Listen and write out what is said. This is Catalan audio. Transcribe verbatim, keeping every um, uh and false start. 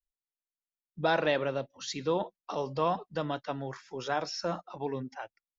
Va rebre de Posidó el do de metamorfosar-se a voluntat.